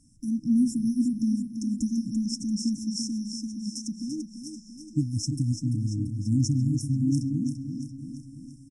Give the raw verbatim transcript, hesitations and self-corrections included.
Ja, als je kijkt naar deze huis van hier,